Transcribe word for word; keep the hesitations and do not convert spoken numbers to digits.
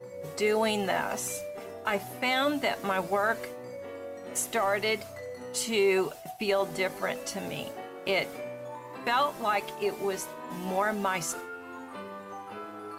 doing this, I found that my work started to feel different to me. It felt like it was more my